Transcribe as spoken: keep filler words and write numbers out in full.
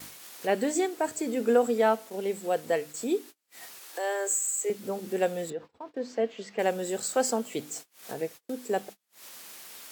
La deuxième partie du Gloria pour les voix d'alti, euh, c'est donc de la mesure trente-sept jusqu'à la mesure soixante-huit, avec toute la